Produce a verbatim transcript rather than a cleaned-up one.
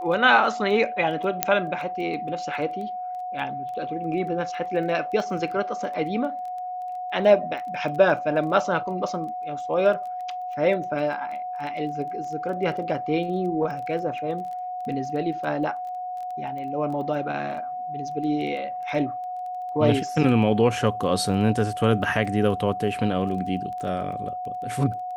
وانا اصلا ايه يعني اتولد فعلا بحياتي بنفس حياتي، يعني اتولد من جديد بنفس حياتي، لان في اصلا ذكريات اصلا قديمه انا ب- بحبها، فلما اصلا هكون اصلا يعني صغير فاهم، فالذكريات دي هترجع تاني وهكذا فاهم. بالنسبه لي فلا، يعني اللي هو الموضوع يبقى بالنسبه لي حلو انا شايف ان كويس. الموضوع شق اصلا ان انت تتولد بحاجه جديده وتقعد تعيش من اول وجديد وبتاع، لا وقت الفل.